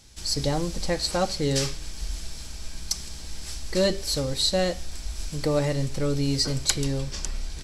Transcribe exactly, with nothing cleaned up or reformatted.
So download the text file too. Good, so we're set. And go ahead and throw these into